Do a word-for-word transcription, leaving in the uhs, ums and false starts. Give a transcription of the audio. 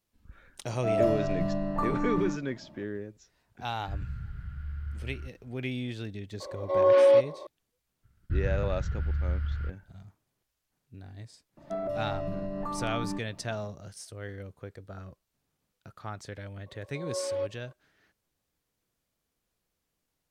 Oh yeah, it was an ex- it, it was an experience. Um, what do you, what do you usually do? Just go backstage? Yeah, the last couple times. Yeah. Oh, nice. Um, so I was gonna tell a story real quick about a concert I went to. I think it was Soja.